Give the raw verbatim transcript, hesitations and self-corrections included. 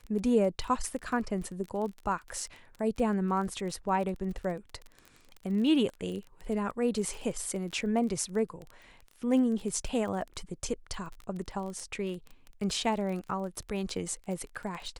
Medea tossed the contents of the gold box right down the monster's wide-open throat. Immediately, with an outrageous hiss and a tremendous wriggle, flinging his tail up to the tip-top of the tallest tree and shattering all its branches as it crashed